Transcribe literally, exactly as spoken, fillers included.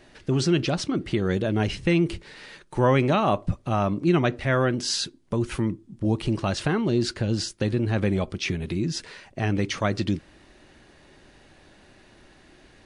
there was an adjustment period. And I think growing up, um, you know, my parents, both from working class families, because they didn't have any opportunities, and they tried to do